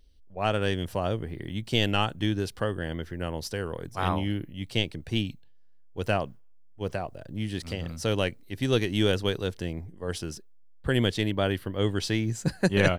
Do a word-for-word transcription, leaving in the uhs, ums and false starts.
why did I even fly over here? You cannot do this program if you're not on steroids. Wow. And you, you can't compete without without that. You just can't. Mm-hmm. So, like, if you look at U S weightlifting versus pretty much anybody from overseas, yeah,